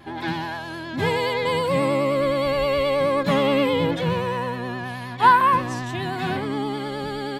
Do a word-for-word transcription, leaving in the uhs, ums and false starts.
Believe in you, that's true.